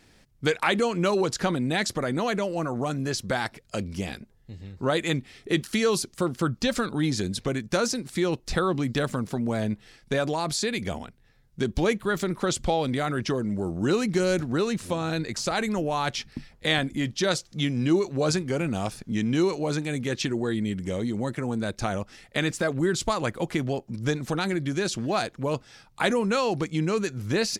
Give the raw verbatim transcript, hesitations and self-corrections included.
that I don't know what's coming next, but I know I don't want to run this back again. Mm-hmm. Right. And it feels for, for different reasons, but it doesn't feel terribly different from when they had Lob City going. That Blake Griffin, Chris Paul, and DeAndre Jordan were really good, really fun, exciting to watch. And it just, you knew it wasn't good enough. You knew it wasn't going to get you to where you need to go. You weren't going to win that title. And it's that weird spot like, okay, well, then if we're not going to do this, what? Well, I don't know, but you know that this